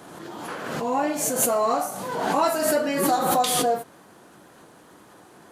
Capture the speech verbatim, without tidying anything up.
oyster sauce. Also, it's a bit of foster.